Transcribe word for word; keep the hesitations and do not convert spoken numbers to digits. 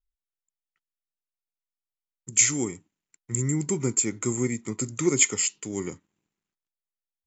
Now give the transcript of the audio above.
джой мне неудобно тебе говорить но ты дурочка что ли